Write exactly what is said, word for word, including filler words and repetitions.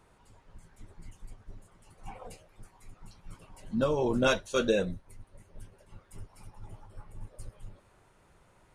No, not for them.